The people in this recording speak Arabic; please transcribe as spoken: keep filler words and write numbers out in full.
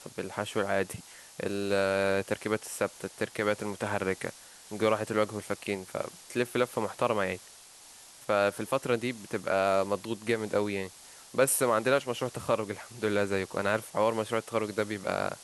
بالحشو العادي، التركيبات الثابتة، التركيبات المتحركة، جراحة الوجه والفكين، فبتلف لفة محترمة يعني. ففي الفترة دي بتبقى مضغوط جامد قوي يعني. بس ما عندناش مشروع تخرج الحمد لله زيكم. انا عارف حوار مشروع التخرج ده بيبقى